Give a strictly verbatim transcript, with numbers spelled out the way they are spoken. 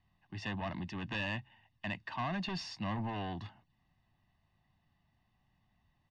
We said, why don't we do it there? And it kind of just snowballed.